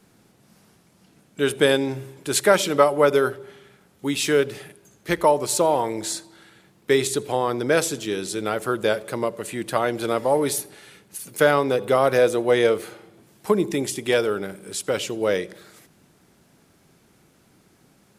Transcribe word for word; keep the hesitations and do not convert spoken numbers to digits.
There's been discussion about whether we should pick all the songs based upon the messages, and I've heard that come up a few times, and I've always found that God has a way of putting things together in a, a special way.